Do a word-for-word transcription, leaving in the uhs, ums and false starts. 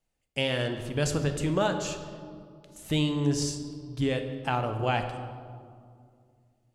And if you mess with it too much, things get out of whack.